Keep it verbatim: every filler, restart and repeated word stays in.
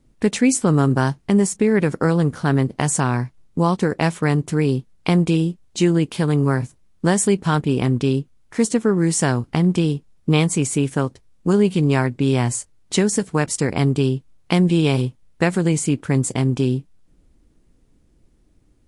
Patrice Lumumba, and the spirit of Erland Clement S R, Walter F. Wren the third, M D, Julie Killingworth, Leslie Pompey M D, Christopher Russo, M D, Nancy Seafilt, Willie Gignard B S, Joseph Webster M D, M B A, Beverly C. Prince M D,